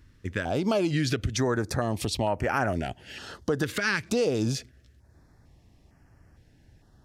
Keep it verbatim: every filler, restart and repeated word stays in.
like that. He might have used a pejorative term for small people. I don't know. But the fact is,